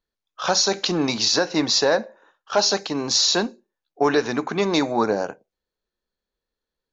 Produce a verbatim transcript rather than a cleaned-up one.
Xas akken negza timsal, xas akken nessen ula d nekkni i wurar.